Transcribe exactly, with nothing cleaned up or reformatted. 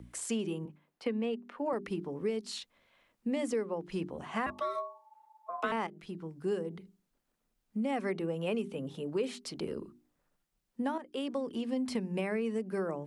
succeeding to make poor people rich, miserable people happy, bad people good, never doing anything he wished to do, not able even to marry the girl